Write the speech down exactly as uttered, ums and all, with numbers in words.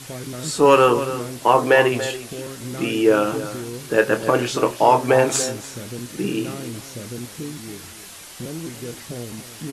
sort of augmenting the uh, that that plunger sort of augments the